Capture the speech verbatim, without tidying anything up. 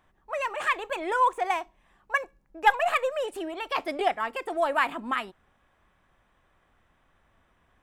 มันยังไม่ทันได้เป็นลูกซะเลยมันยังไม่ทันได้มีชีวิตเลยแกจะเดือดร้อนแกจะโวยวายทำไม